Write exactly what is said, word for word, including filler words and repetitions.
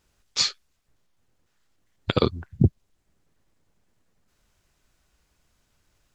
يلا.